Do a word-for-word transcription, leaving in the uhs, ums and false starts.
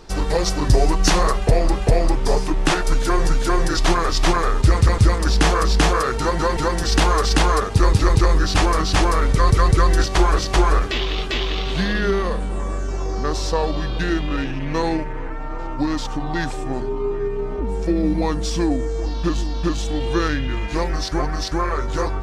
Hustling all the time, all, all about the paper. Young, the youngest grind, grind. Young, young, youngest grind, grind. Young, young, youngest grind, grind. Young, young, youngest grind, grind. Young, young, youngest grind, grind. Yeah, that's how we did it, you know. Wiz Khalifa, four one two, Pennsylvania. Youngest, youngest grind, young.